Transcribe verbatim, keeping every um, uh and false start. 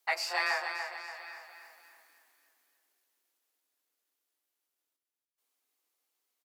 Action.